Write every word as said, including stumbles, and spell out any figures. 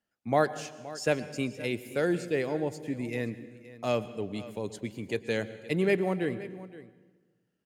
March seventeenth, a Thursday, almost to the end of the week, folks. We can get there. And you may be wondering,